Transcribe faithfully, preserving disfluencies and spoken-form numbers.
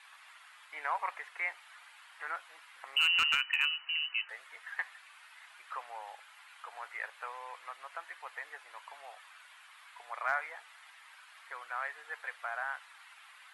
Y no, porque es que yo no, a mí, y como, como cierto, no, no tanto impotencia, sino como, como rabia, que una vez se prepara